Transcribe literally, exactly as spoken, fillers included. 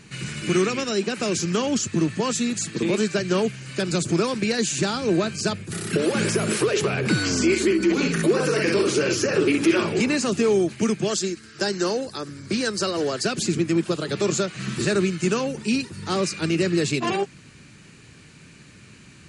Programa dedicat als nous propòsits, propòsits d'any nou, que ens els podeu enviar ja al WhatsApp. WhatsApp Flashback, sis dos vuit quatre un quatre zero dos nou. Quin és el teu propòsit d'any nou? Envia'ns al WhatsApp, sis dos vuit quatre un quatre zero dos nou, i els anirem llegint.